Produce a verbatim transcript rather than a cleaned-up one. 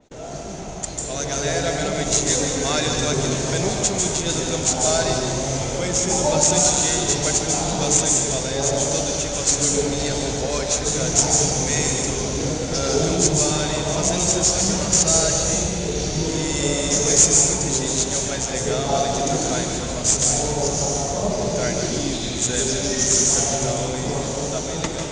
Fala galera, meu nome é Diego Mário, eu estou aqui no penúltimo dia do Campus Party, conhecendo bastante gente, participando de bastante palestras de todo tipo, astronomia, robótica, desenvolvimento, uh, Campus Party, fazendo sessões de massagem e conhecendo muita gente, que é o mais legal, além de trocar informações, arquivos, é, música e tal.